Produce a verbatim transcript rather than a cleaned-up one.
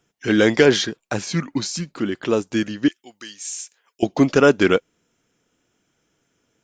Le langage assure aussi que les classes dérivées obéissent au contrat de la